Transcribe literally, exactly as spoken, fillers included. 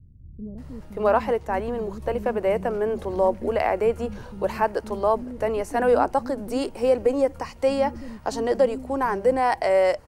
في مراحل التعليم المختلفة بداية من طلاب أولى إعدادي ولحد طلاب تانية ثانوي، وأعتقد دي هي البنية التحتية عشان نقدر يكون عندنا